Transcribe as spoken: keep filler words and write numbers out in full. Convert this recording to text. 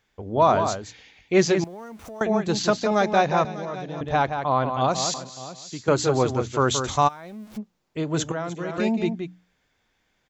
was. Is it more important? Does something like that have more of an impact on us because it was the first time it was groundbreaking?